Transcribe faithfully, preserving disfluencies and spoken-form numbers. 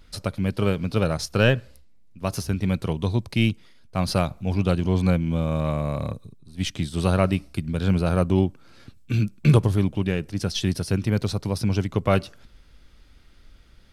Sú také metrové, metrové rastre, dvadsať centimetrov do hĺbky, tam sa môžu dať rôzne uh, zvyšky zo zahrady, keď meržeme zahradu, do profilu kľudia je tridsať štyridsať centimetrov sa to vlastne môže vykopať.